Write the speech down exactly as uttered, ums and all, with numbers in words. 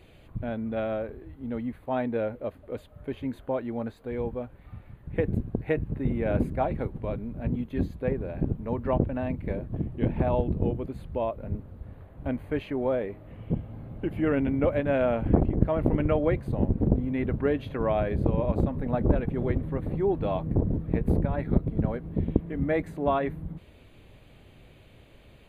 and uh, you know, you find a, a, a fishing spot you want to stay over, hit hit the uh, Skyhook button, and you just stay there. No dropping anchor. You're held over the spot and and fish away. If you're in a, no, in a if you're coming from a no wake zone, you need a bridge to rise or, or something like that. If you're waiting for a fuel dock, hit Skyhook. You know, it it makes life